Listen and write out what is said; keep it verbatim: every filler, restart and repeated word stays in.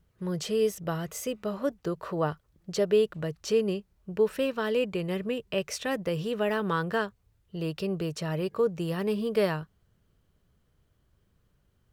मुझे इस बात से बहुत दुख हुआ जब एक बच्चे ने बुफे वाले डिनर में एक्स्ट्रा दही वड़ा मांगा लेकिन बेचारे को दिया नहीं गया।